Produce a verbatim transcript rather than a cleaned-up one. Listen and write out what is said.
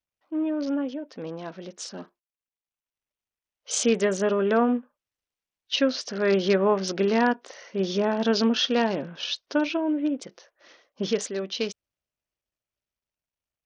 Не узнает меня в лицо. Сидя за рулем, чувствуя его взгляд, я размышляю, что же он видит, если учесть